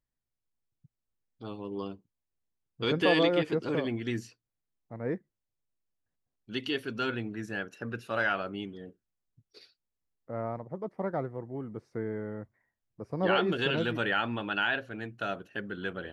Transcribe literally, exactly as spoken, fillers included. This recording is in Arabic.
اه والله. طب بس انت انت ليك ايه رايك في يا الدوري اسطى؟ الانجليزي؟ انا ايه؟ ليك ايه في الدوري الانجليزي؟ يعني بتحب تتفرج على مين يعني؟ آه انا بحب اتفرج على ليفربول بس. آه بس انا يا رايي عم غير السنه الليفر دي. يا عم، ما انا عارف ان انت بتحب الليفر